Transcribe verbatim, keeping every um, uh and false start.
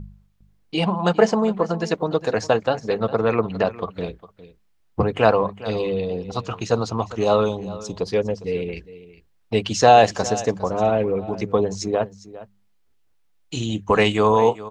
Y es- me parece muy importante ese punto que resaltas de no perder la humildad, porque, porque claro, eh, nosotros quizás nos hemos criado en situaciones de, de quizá escasez temporal o algún tipo de necesidad, y por ello